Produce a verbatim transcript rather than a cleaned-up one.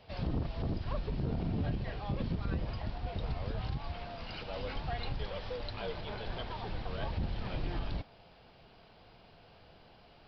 I would keep the temperature correct.